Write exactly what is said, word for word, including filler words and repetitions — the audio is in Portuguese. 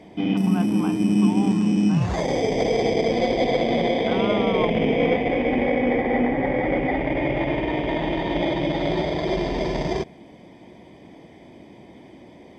Essa mulher tem mais homens, né?